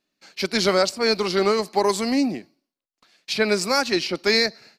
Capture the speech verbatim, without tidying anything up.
Що ти живеш з твоєю дружиною в порозумінні. Ще не значить, що ти